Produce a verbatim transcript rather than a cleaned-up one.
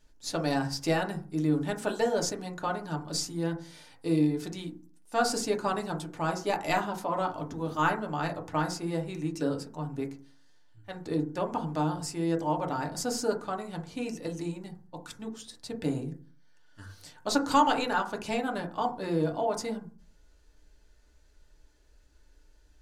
som er stjerneeleven, han forlader simpelthen Cunningham og siger, øh, fordi først så siger Cunningham til Price, jeg er her for dig, og du kan regne med mig, og Price siger, jeg er helt ligeglad, og så går han væk. Han øh, dumper ham bare og siger, jeg dropper dig, og så sidder Cunningham helt alene og knust tilbage. Og så kommer en af afrikanerne om, øh, over til ham,